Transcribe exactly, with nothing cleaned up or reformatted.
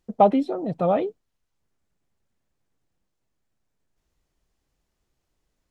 Pattinson estaba ahí.